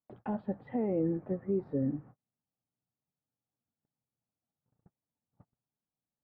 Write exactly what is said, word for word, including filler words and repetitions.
Ascertain the reason.